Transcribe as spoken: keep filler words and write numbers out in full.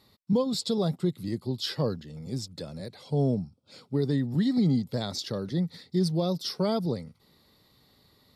Most electric vehicle charging is done at home. Where they really need fast charging is while traveling.